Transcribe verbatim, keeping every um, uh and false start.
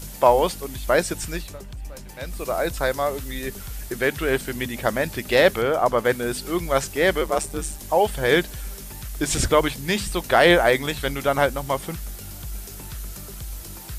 baust und ich weiß jetzt nicht, was es bei Demenz oder Alzheimer irgendwie eventuell für Medikamente gäbe, aber wenn es irgendwas gäbe, was das aufhält, ist es, glaube ich, nicht so geil eigentlich, wenn du dann halt nochmal fünf